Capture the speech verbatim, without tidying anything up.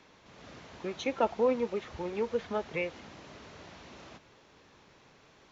Включи какую-нибудь хуйню посмотреть.